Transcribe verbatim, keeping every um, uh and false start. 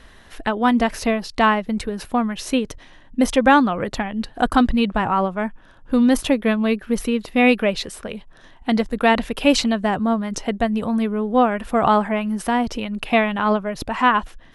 At one dexterous dive into his former seat, Mister Brownlow returned, accompanied by Oliver, whom Mister Grimwig received very graciously, and if the gratification of that moment had been the only reward for all her anxiety and care in Oliver's behalf,